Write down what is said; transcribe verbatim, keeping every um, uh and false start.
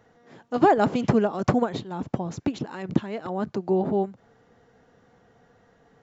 avoid laughing too loud or too much laugh pause speech like I'm tired I want to go home